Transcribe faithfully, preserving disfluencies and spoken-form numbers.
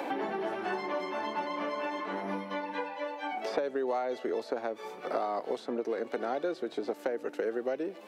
Savory-wise, we also have uh, awesome little empanadas, which is a favorite for everybody.